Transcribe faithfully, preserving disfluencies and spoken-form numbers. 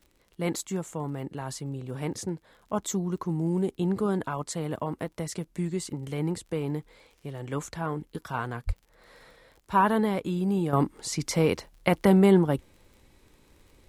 Landsstyreformand Lars Emil Johansen og Thule Kommune indgået en aftale om, at der skal bygges en landingsbane eller en lufthavn i Qaanaaq. Parterne er enige om, citat, at der mellem